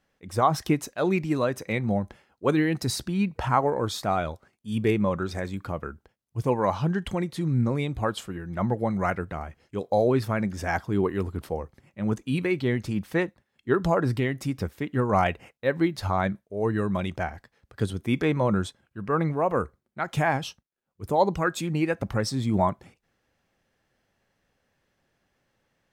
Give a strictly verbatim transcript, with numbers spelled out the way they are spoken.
exhaust kits, L E D lights, and more. Whether you're into speed, power, or style, eBay Motors has you covered. With over one hundred twenty-two million parts for your number one ride or die, you'll always find exactly what you're looking for. And with eBay Guaranteed Fit, your part is guaranteed to fit your ride every time or your money back. Because with eBay Motors, you're burning rubber, not cash. With all the parts you need at the prices you want,